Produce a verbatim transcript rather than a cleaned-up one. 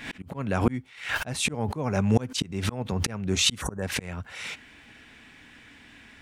du coin de la rue assure encore la moitié des ventes en termes de chiffre d'affaires.